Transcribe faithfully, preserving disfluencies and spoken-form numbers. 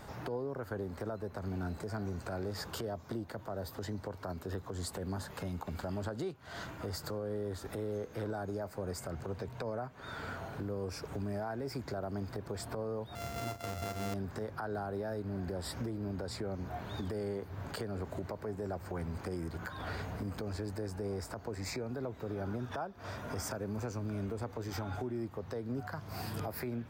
todo referente a las determinantes ambientales que aplica para estos importantes ecosistemas que encontramos allí. Esto es eh, el área forestal protectora, los humedales y claramente pues todo referente al área de inundación, de inundación de, que nos ocupa pues de la fuente hídrica. Entonces desde esta posición de la autoridad ambiental estaremos asumiendo esa posición jurídico-técnica a fin